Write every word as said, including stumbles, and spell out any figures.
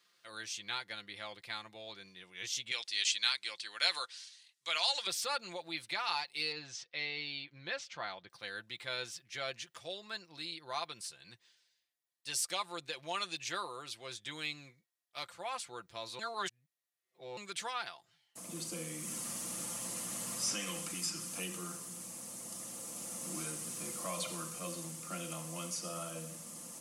or is she not going to be held accountable? And is she guilty? Is she not guilty? Or whatever. But all of a sudden, what we've got is a mistrial declared because Judge Coleman Lee Robinson discovered that one of the jurors was doing a crossword puzzle during the trial. Just a single piece of paper with a crossword puzzle printed on one side